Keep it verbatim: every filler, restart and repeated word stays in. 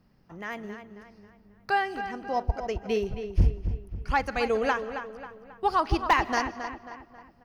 หน้านี้ก็ยังอยู่ทำตัวปกติดีใครจะไปรู้ล่ะว่าเขาคิดแบบนั้น